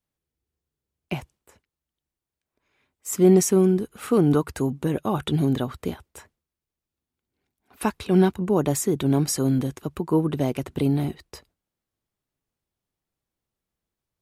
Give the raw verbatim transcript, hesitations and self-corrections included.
ett. Svinesund, sjunde oktober artonhundraåttioett. Facklorna på båda sidorna om sundet var på god väg att brinna ut.